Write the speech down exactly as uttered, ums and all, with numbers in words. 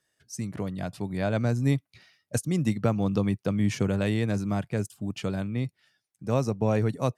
szinkronját fogja elemezni. Ezt mindig bemondom itt a műsor elején, ez már kezd furcsa lenni, de az a baj, hogy